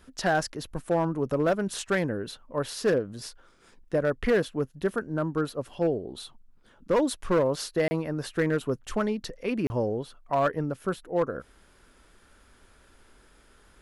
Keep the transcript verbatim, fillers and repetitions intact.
The task is performed with eleven strainers, or sieves, that are pierced with different numbers of holes. Those pearls staying in the strainers with twenty to eighty holes are in the first order.